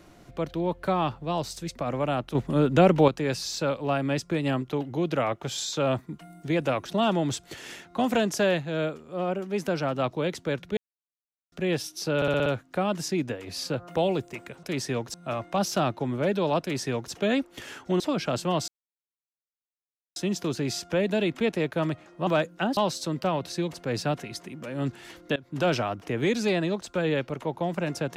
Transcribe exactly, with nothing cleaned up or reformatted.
par to, kā valsts vispār varētu darboties, lai mēs pieņemtu gudrākus, viedākus lēmumus. Konferencē ar visdažādāko ekspertu priests, kādas idejas, politika, Latvijas ilgts pasākumi veido Latvijas ilgtspēju un sošās valsts institūcijas spēja darīt pietiekami labai valsts un tautas ilgtspējas attīstībai. Un dažādi tie virzieni ilgtspējai, par ko konferencē